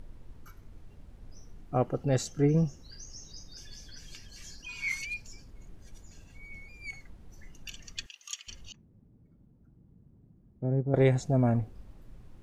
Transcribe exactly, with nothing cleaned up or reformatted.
Apat na spring. Pare-parehas naman.